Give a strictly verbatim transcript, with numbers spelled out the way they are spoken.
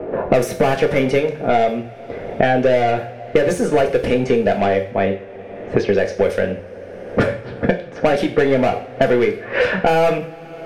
of splatter painting. Um, and uh, yeah, this is like the painting that my, my sister's ex-boyfriend, that's why I keep bringing him up every week. Um,